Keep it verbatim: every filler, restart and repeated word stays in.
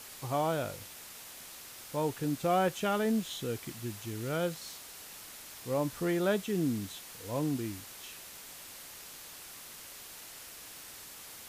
Ohio. Vulcan Tyre Challenge, Circuit de Jerez. Grand Prix Legends, Long Beach.